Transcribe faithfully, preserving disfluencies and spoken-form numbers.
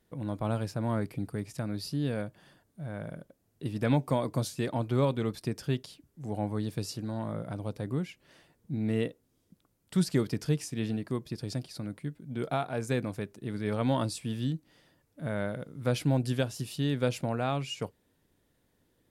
On en parlait récemment avec une co-externe aussi. Euh, euh, évidemment, quand, quand c'est en dehors de l'obstétrique, vous renvoyez facilement euh, à droite à gauche. Mais tout ce qui est obstétrique, c'est les gynéco-obstétriciens qui s'en occupent de A à Z, en fait. Et vous avez vraiment un suivi euh, vachement diversifié, vachement large sur